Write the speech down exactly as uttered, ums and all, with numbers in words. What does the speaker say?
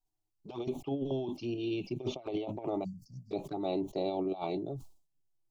dove tu ti, ti puoi fare gli abbonamenti direttamente online